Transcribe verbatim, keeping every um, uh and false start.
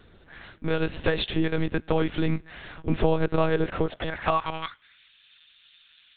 Wir es Fest feiern mit den Täuflingen und vorher dran kurz B K H.